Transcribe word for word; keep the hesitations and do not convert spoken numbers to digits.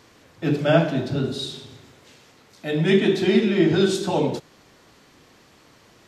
Ett märkligt hus. En mycket tydlig hustomt.